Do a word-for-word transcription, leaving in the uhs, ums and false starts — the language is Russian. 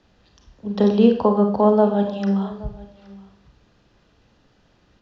удали кока кола ванила